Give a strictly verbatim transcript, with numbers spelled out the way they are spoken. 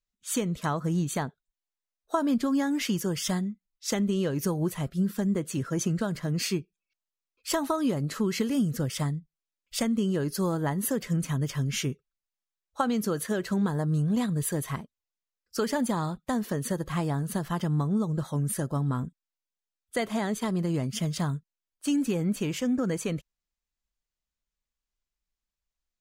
线条和意象。画面中央是一座山，山顶有一座五彩缤纷的几何形状城市，上方远处是另一座山，山顶有一座蓝色城墙的城市。画面左侧充满了明亮的色彩，左上角淡粉色的太阳散发着朦胧的红色光芒，在太阳下面的远山上，精简且生动的线条